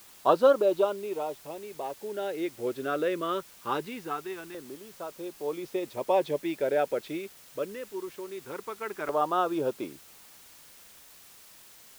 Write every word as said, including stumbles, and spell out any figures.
અઝરબૈજાનની રાજધાની બાકુના એક ભોજનાલયમાં હાજીઝાદે અને મિલી સાથે પોલીસે ઝપાઝપી કર્યા પછી બંને પુરુષોની ધરપકડ કરવામાં આવી હતી.